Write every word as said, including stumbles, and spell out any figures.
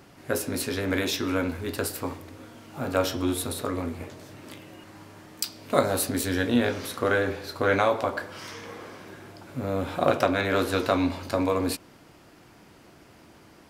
Ja si myslím, že im rieši už len víťazstvo a ďalšiu budúcnosť v Orgolige. Tak ja si myslím, že nie, skôr, skôr je naopak. Ale tam není rozdiel, tam, tam bolo myslím.